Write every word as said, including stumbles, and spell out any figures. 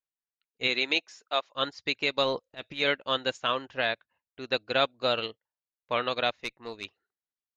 A remix of "Unspeakable" appeared on the soundtrack to the Grub Girl pornographic movie.